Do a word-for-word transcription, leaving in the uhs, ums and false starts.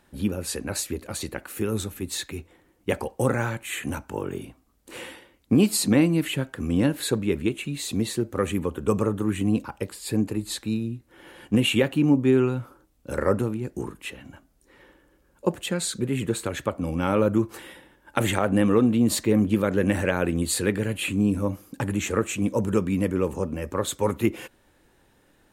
Díval se na svět asi tak filozoficky, jako oráč na poli. Nicméně však měl v sobě větší smysl pro život dobrodružný a excentrický, než jaký mu byl rodově určen. Občas, když dostal špatnou náladu a v žádném londýnském divadle nehráli nic legračního a když roční období nebylo vhodné pro sporty,